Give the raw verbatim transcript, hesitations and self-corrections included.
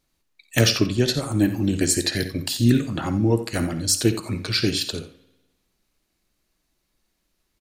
Er studierte an den Universitäten Kiel und Hamburg Germanistik und Geschichte.